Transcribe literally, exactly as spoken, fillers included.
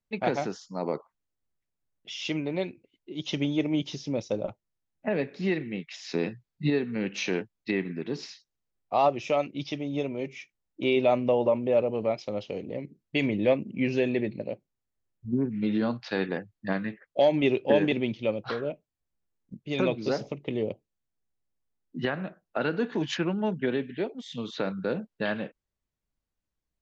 Aha. kasasına bak. Şimdinin iki bin yirmi ikisi mesela. Evet, yirmi ikisi, yirmi üçü diyebiliriz. Abi şu an iki bin yirmi üç ilanda olan bir araba ben sana söyleyeyim. bir milyon yüz elli bin lira. bir milyon T L. Yani on bir on bir bin kilometrede çok güzel. bir nokta sıfır Clio. Yani aradaki uçurumu görebiliyor musun sen de? Yani